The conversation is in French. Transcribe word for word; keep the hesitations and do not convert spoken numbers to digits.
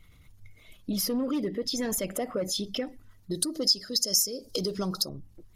Il se nourrit de petits insectes aquatiques, de tout petits crustacés et de plancton.